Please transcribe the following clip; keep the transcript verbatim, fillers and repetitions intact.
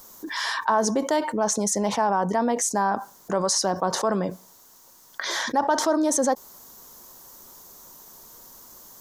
A zbytek vlastně si nechává Dramex na provoz své platformy. Na platformě se zatím